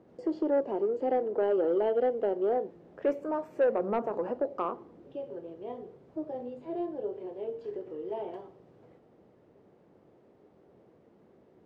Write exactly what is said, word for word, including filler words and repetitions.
수시로 다른 사람과 연락을 한다면 크리스마스에 만나자고 해볼까? 이렇게 보내면 호감이 사랑으로 변할지도 몰라요.